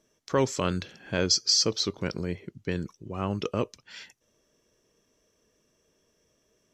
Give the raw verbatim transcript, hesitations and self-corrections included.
Profund has subsequently been wound up